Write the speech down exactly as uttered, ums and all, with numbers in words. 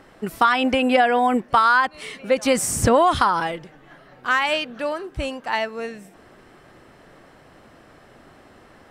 Finding your own path, which is so hard. I don't think I was